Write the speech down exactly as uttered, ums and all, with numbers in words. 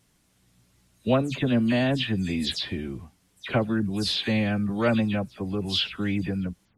One can imagine these two, covered with sand, running up the little street in the